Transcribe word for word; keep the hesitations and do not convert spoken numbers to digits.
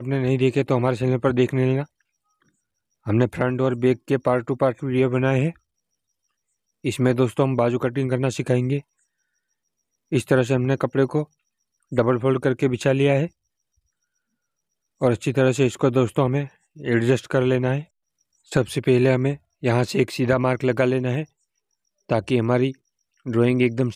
आपने नहीं देखे तो हमारे चैनल पर देखने लेना। हमने फ्रंट और बैक के पार्ट टू पार्ट वीडियो बनाए हैं। इसमें दोस्तों हम बाजू कटिंग करना सिखाएंगे। इस तरह से हमने कपड़े को डबल फोल्ड करके बिछा लिया है और अच्छी तरह से इसको दोस्तों हमें एडजस्ट कर लेना है। सबसे पहले हमें यहाँ से एक सीधा मार्क लगा लेना है ताकि हमारी ड्राइंग एकदम